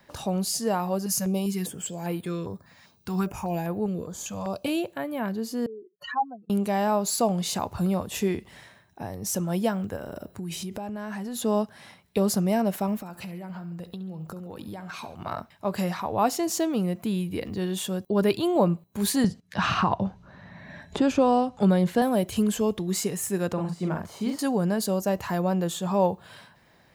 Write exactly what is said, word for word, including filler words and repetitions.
同事啊或者身边一些叔叔阿姨就都会跑来问我说，诶安雅，就是他们应该要送小朋友去嗯什么样的补习班啊，还是说有什么样的方法可以让他们的英文跟我一样好吗？ OK 好，我要先声明的第一点就是说我的英文不是好，就是说我们分为听说读写四个东西嘛，其实我那时候在台湾的时候